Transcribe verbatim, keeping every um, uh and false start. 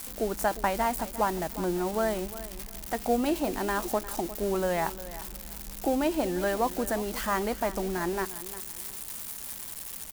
กูจะไปได้สักวันแบบมึงนะเว้ยแต่กูไม่เห็นอนาคตของกูเลยอะกูไม่เห็นเลยว่ากูจะมีทางได้ไปตรงนั้นอะ